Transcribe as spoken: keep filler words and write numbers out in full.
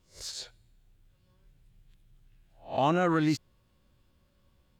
On a release